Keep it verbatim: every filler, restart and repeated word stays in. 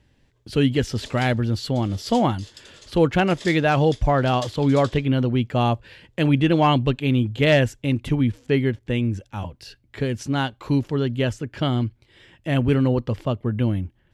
so you get subscribers and so on and so on. So we're trying to figure that whole part out. So we are taking another week off, and we didn't want to book any guests until we figured things out. Cause it's not cool for the guests to come and we don't know what the fuck we're doing.